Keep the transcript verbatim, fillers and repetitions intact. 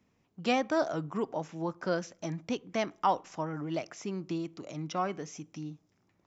Gather a group of workers and take them out for a relaxing day to enjoy the city.